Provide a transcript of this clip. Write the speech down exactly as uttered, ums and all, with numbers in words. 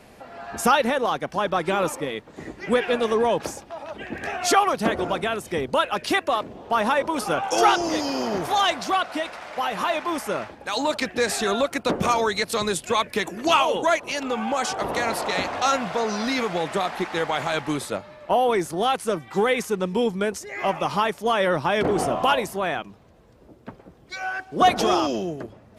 Side headlock applied by Ganosuke. Whip into the ropes. Shoulder tackle by Ganosuke, but a kip up by Hayabusa. Drop kick, flying drop kick by Hayabusa. Now look at this here. Look at the power he gets on this drop kick. Wow, oh. Right in the mush of Ganosuke. Unbelievable drop kick there by Hayabusa. Always lots of grace in the movements of the high flyer Hayabusa. Body slam. Leg drop. Ooh.